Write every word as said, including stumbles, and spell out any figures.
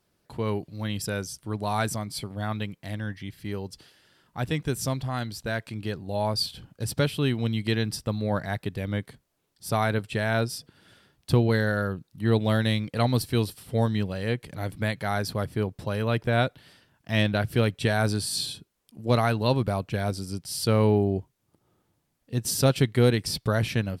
quote when he says relies on surrounding energy fields. I think that sometimes that can get lost, especially when you get into the more academic side of jazz, to where you're learning, it almost feels formulaic. And I've met guys who I feel play like that. And I feel like jazz is, what I love about jazz is it's so, it's such a good expression of